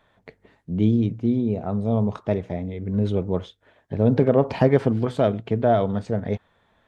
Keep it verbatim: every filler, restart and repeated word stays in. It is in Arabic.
دي دي أنظمة مختلفة يعني بالنسبة للبورصة. لو أنت جربت حاجة في البورصة قبل كده، أو مثلا أي